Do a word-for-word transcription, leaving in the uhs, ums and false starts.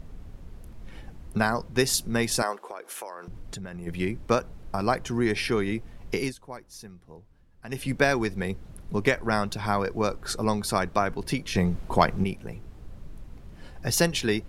Now, this may sound quite foreign to many of you, but I'd like to reassure you it is quite simple. And if you bear with me, we'll get round to how it works alongside Bible teaching quite neatly. Essentially,